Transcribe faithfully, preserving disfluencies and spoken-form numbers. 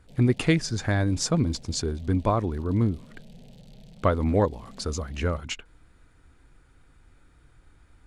and the cases had in some instances been bodily removed, by the Morlocks as I judged.